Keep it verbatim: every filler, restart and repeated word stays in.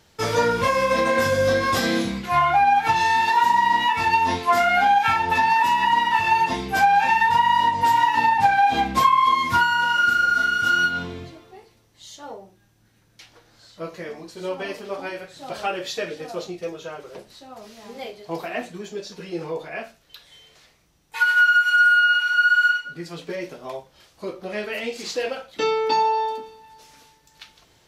Oké, okay, moeten we nou beter nog even... Zo. We gaan even stemmen, dit was niet helemaal zuiver, hè? Zo, ja. Nee, dat... Hoge F, doe eens met z'n drieën een hoge F. Dit was beter al. Goed, nog even één keer stemmen.